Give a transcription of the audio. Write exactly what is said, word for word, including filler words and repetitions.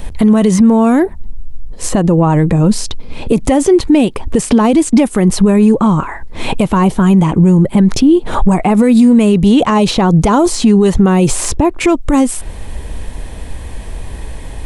And what is more, said the water ghost, it doesn't make the slightest difference where you are. If I find that room empty, wherever you may be, I shall douse you with my spectral pres...